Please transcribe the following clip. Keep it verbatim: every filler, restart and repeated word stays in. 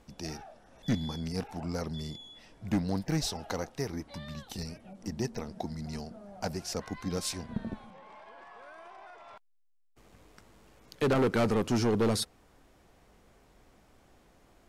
Une manière pour l'armée de montrer son caractère républicain et d'être en communion avec sa population. Et dans le cadre toujours de la